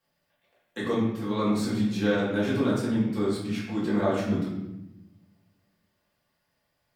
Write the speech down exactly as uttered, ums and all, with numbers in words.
Jako ty vole, musím říct, že ne, že to necením, to je spíš kvůli těm hráčům.